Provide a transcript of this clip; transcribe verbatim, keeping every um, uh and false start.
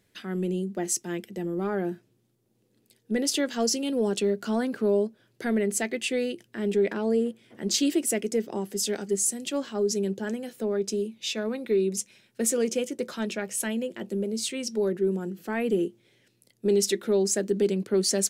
Harmony, Westbank, Demerara. Minister of Housing and Water Colin Crowell, Permanent Secretary Andrew Alley, and Chief Executive Officer of the Central Housing and Planning Authority, Sherwin Greaves, facilitated the contract signing at the Ministry's boardroom on Friday. Minister Crowell said the bidding process